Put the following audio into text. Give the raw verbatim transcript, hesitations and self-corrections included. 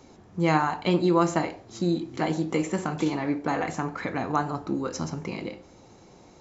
ya and it was like he like he texted something and I replied like some crap like one or two words or something like that